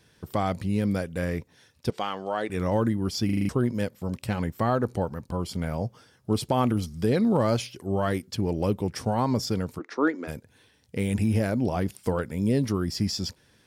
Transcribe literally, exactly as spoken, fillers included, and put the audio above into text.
five p.m. that day to find Wright had already received treatment from county fire department personnel. Responders then rushed Wright to a local trauma center for treatment, and he had life-threatening injuries. He says